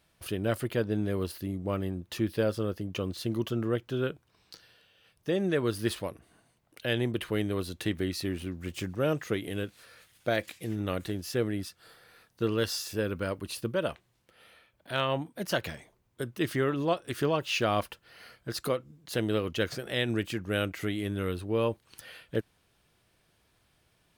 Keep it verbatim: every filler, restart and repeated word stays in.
in Africa. Then there was the one in two thousand. I think John Singleton directed it. Then there was this one. And in between there was a T V series with Richard Roundtree in it back in the nineteen seventies. The less said about which, the better. Um, it's okay. If you're if you like Shaft, it's got Samuel L. Jackson and Richard Roundtree in there as well. It,